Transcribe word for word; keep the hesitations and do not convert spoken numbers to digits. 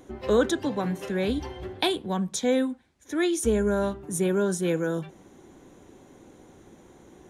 oh one one three, eight one two, three zero zero zero.